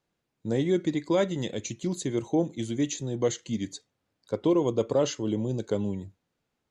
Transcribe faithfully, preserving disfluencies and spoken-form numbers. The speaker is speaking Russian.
На ее перекладине очутился верхом изувеченный башкирец, которого допрашивали мы накануне.